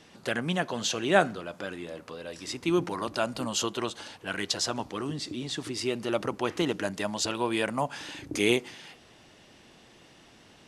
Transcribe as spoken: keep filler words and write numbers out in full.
termina consolidando la pérdida del poder adquisitivo y por lo tanto nosotros la rechazamos por insuficiente la propuesta y le planteamos al gobierno que